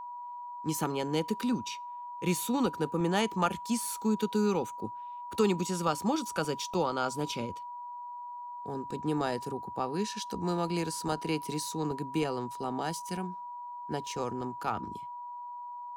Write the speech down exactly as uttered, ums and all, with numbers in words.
Несомненно, это ключ. Рисунок напоминает маркизскую татуировку. Кто-нибудь из вас может сказать, что она означает? Он поднимает руку повыше, чтобы мы могли рассмотреть рисунок белым фломастером на черном камне.